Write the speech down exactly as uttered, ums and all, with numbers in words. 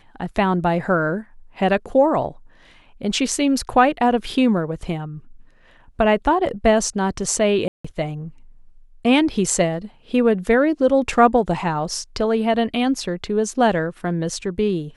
found by her, had a quarrel, and she seems quite out of humor with him. But I thought it best not to say anything. And, he said, he would very little trouble the house till he had an answer to his letter from Mister B.